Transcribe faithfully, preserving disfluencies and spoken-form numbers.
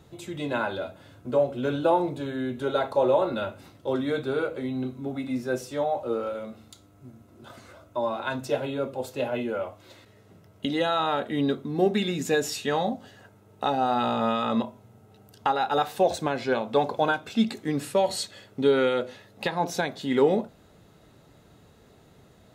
longitudinale. Donc le long de, de la colonne au lieu d'une mobilisation euh, antérieure-postérieure. Il y a une mobilisation euh, à, la, à la force majeure. Donc on applique une force de quarante-cinq kilos.